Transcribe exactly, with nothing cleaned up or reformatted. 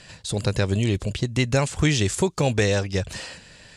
sont intervenus les pompiers d'Edin, Fruges et Fauquembergues.